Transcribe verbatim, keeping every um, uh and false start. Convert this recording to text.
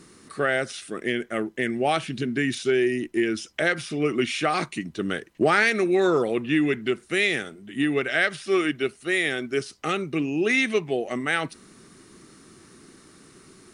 Democrats in, uh, in Washington, D C is absolutely shocking to me. Why in the world you would defend, you would absolutely defend this unbelievable amount